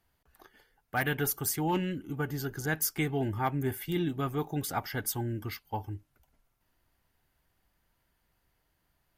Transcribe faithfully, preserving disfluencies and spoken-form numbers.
Bei der Diskussion über diese Gesetzgebung haben wir viel über Wirkungsabschätzungen gesprochen.